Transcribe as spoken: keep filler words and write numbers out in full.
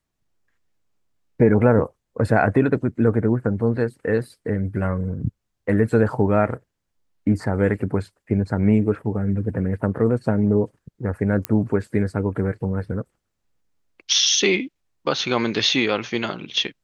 Pero claro, o sea, a ti lo, te- lo que te gusta entonces es, en plan, el hecho de jugar y saber que pues tienes amigos jugando que también están progresando y al final tú pues tienes algo que ver con eso, ¿no? Sí, básicamente sí, al final, sí.